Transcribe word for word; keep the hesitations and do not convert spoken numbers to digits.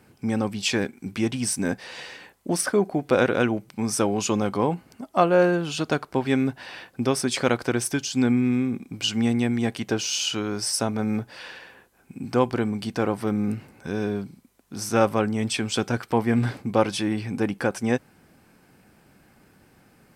mianowicie bielizny, u schyłku P R L-u założonego, ale, że tak powiem, dosyć charakterystycznym brzmieniem, jak i też samym dobrym gitarowym yy, zawalnięciem, że tak powiem, bardziej delikatnie.